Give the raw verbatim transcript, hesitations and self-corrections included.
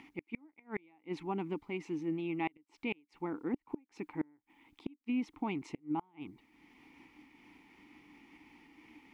If your area is one of the places in the United States where earthquakes occur, keep these points in mind.